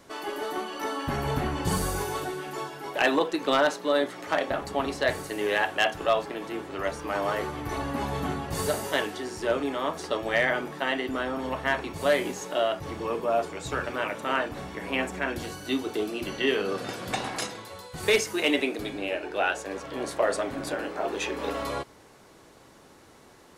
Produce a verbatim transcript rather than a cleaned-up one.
I looked at glass blowing for probably about twenty seconds and knew that that's what I was going to do for the rest of my life. I'm kind of just zoning off somewhere. I'm kind of in my own little happy place. Uh, you blow glass for a certain amount of time, your hands kind of just do what they need to do. Basically anything can be made out of glass, and as, and as far as I'm concerned, it probably should be.